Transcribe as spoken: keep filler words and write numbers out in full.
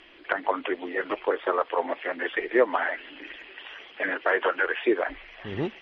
están contribuyendo pues a la promoción de ese idioma en, en el país donde residan. Uh-huh.